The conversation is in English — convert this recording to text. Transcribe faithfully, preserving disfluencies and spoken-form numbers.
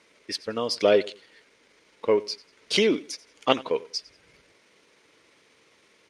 is pronounced like, quote, cute, unquote.